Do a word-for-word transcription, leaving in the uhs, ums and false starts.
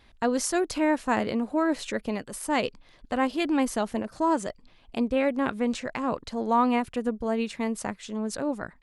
I was so terrified and horror-stricken at the sight that I hid myself in a closet, and dared not venture out till long after the bloody transaction was over.